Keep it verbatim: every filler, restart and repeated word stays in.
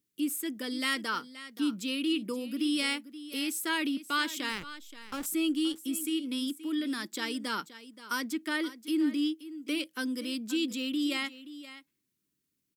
इस गल्लै दा कि जेह्ड़ी डोगरी ऐ एह् साढ़ी भाशा ऐ, असेंगी इसी नेईं भुल्लना चाहिदा। अजकल हिंदी ते अंग्रेजी जेह्ड़ी ऐ